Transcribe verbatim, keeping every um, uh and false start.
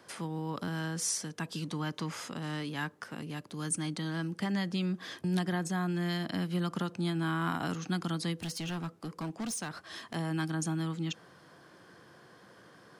z takich duetów jak, jak duet z Nigelem Kennedym, nagradzany wielokrotnie na różnego rodzaju prestiżowych konkursach, nagradzany również